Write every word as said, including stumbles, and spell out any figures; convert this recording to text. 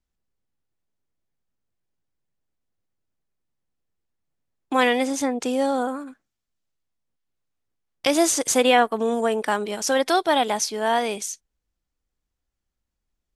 Bueno, en ese sentido, ese se- sería como un buen cambio, sobre todo para las ciudades.